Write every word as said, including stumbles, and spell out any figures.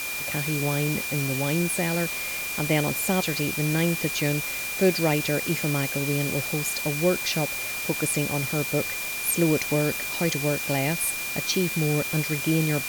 Cathie Wine in the wine cellar. And then on Saturday, the ninth of June, food writer Aoife McElwain will host a workshop focusing on her book, Slow at Work, How to Work Less, Achieve More and Regain Your